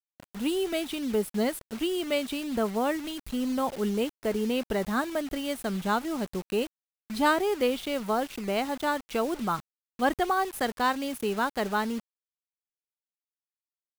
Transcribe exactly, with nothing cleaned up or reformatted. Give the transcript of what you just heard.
રીઇમેજિન business, રીઇમેજિન the વર્લ્ડની થીમનો ઉલ્લેખ કરીને પ્રધાનમંત્રીએ સમજાવ્યું હતું કે, જ્યારે દેશે વર્ષ બે હજાર ચૌદમાં વર્તમાન સરકારની સેવા કરવાની